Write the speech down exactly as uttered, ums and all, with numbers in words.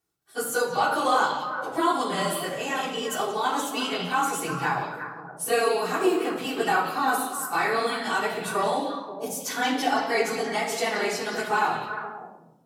So buckle up. The problem is that A I needs a lot of speed and processing power. So how do you compete without costs spiraling out of control? It's time to upgrade to the next generation of the cloud.